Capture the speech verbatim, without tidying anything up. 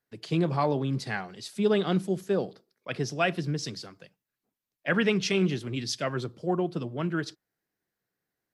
the king of Halloween Town, is feeling unfulfilled, like his life is missing something. Everything changes when he discovers a portal to the wondrous